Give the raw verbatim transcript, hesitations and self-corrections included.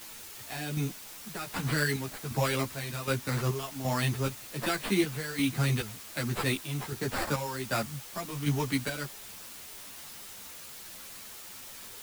Um, that's very much the boilerplate of it. There's a lot more into it. It's actually a very kind of, I would say, intricate story that probably would be better